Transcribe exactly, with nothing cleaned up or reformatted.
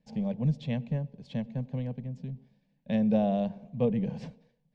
asking, like, when is Champ Camp? Is Champ Camp coming up again soon? And uh, Bodie goes,